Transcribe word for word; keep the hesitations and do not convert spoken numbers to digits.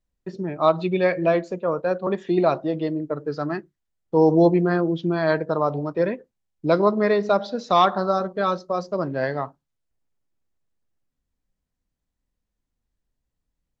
इसमें RGB light से क्या होता है, थोड़ी फील आती है गेमिंग करते समय। तो वो भी मैं उसमें ऐड करवा दूंगा तेरे। लगभग मेरे हिसाब से साठ हजार के आसपास का बन जाएगा।